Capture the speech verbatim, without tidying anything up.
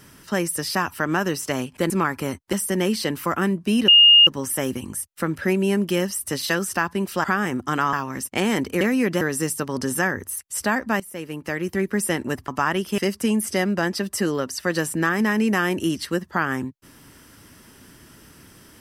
place to shop for Mother's Day than Market, destination for unbeatable savings. From premium gifts to show-stopping flat prime on all hours and irresistible desserts. Start by saving thirty-three percent with Body Care fifteen stem bunch of tulips for just nine ninety-nine each with Prime.